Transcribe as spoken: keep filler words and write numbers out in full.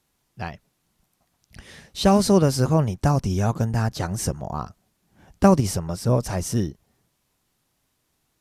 来，销售的时候，你到底要跟他讲什么啊？到底什么时候才是